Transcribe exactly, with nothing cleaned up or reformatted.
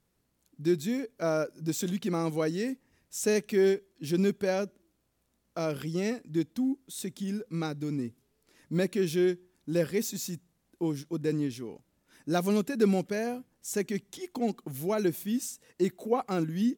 de Dieu, euh, de celui qui m'a envoyé, c'est que je ne perde euh, rien de tout ce qu'il m'a donné, mais que je les ressuscite au, au dernier jour. La volonté de mon Père, c'est que quiconque voit le Fils et croit en lui